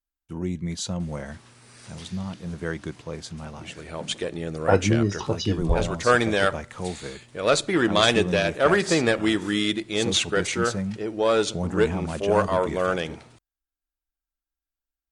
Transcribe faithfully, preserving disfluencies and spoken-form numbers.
to read me somewhere. I was not in a very good place in my life. Usually helps getting you in the right chapter. Like As we're turning there, by COVID, yeah, let's be reminded that everything that we read in Scripture, it was written for our learning.